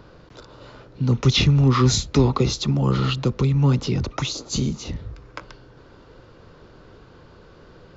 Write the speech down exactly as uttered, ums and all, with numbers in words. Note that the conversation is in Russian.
но почему жестокость можешь да поймать и отпустить